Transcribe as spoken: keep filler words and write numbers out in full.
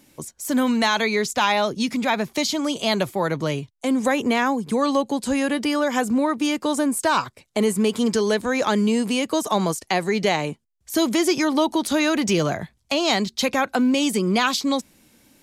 So no matter your style, you can drive efficiently and affordably. And right now, your local Toyota dealer has more vehicles in stock and is making delivery on new vehicles almost every day. So visit your local Toyota dealer and check out amazing national